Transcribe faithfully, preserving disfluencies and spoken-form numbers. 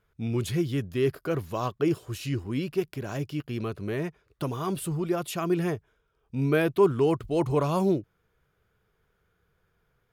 مجھے یہ دیکھ کر واقعی خوشی ہوئی کہ کرایے کی قیمت میں تمام سہولیات شامل ہیں۔ میں تو لوٹ پوٹ ہو رہا ہوں!